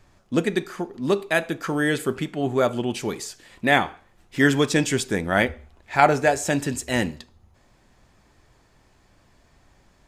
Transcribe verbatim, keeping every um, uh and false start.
Look at the look at the careers for people who have little choice. Now, here's what's interesting, right? How does that sentence end?